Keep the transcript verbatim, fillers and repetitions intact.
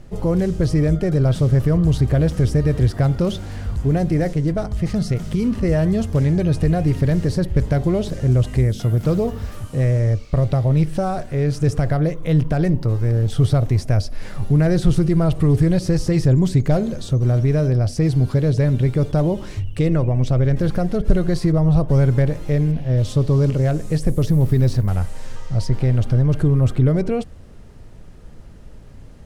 con el presidente de la Asociación Musicales tres D de Tres Cantos, una entidad que lleva, fíjense, quince años poniendo en escena diferentes espectáculos en los que sobre todo eh, protagoniza, es destacable el talento de sus artistas. Una de sus últimas producciones es Seis el musical, sobre las vidas de las seis mujeres de Enrique octavo, que no vamos a ver en Tres Cantos, pero que sí vamos a poder ver en eh, Soto del Real este próximo fin de semana. Así que nos tenemos que ir unos kilómetros.